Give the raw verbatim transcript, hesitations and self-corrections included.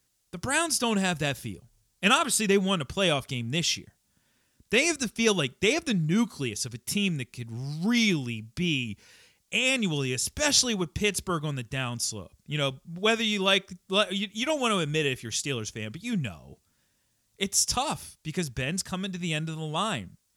The Browns don't have that feel. And obviously they won a playoff game this year. They have the feel like they have the nucleus of a team that could really be annually, especially with Pittsburgh on the downslope. You know, whether you like, you, you don't want to admit it if you're a Steelers fan, but you know. It's tough because Ben's coming to the end of the line.